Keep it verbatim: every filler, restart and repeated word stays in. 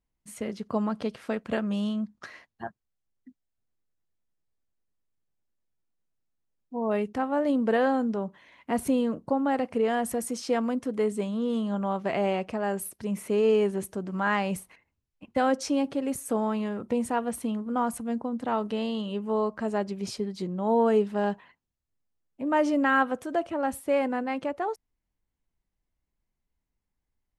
De como é que foi pra mim. Foi, tava lembrando, assim, como eu era criança, eu assistia muito desenho, nove- é, aquelas princesas, tudo mais. Então eu tinha aquele sonho, eu pensava assim, nossa, vou encontrar alguém e vou casar de vestido de noiva. Imaginava toda aquela cena, né? Que até os...